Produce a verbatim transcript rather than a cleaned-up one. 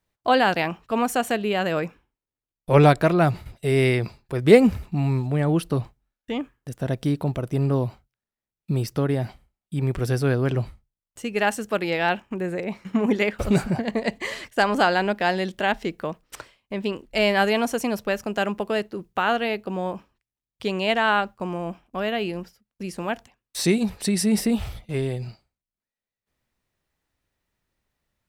Hola Adrián, ¿cómo estás el día de hoy? Hola Carla, eh, pues bien, muy a gusto ¿Sí? de estar aquí compartiendo mi historia y mi proceso de duelo. Sí, gracias por llegar desde muy lejos. Estamos hablando acá del tráfico. En fin, eh, Adrián, no sé si nos puedes contar un poco de tu padre, como quién era, cómo era y, y su muerte. Sí, sí, sí, sí. Eh,